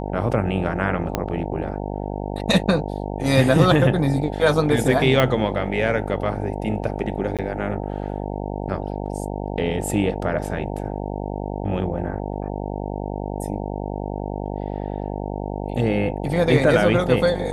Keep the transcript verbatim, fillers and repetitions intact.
Las otras ni ganaron mejor película. Eh, las otras creo que ni siquiera son de ese Pensé que año. iba como a cambiar capaz distintas películas que ganaron. No. Eh, sí, es Parasite. Muy buena. Sí. Eh, Y fíjate que ¿esta la eso creo que viste? fue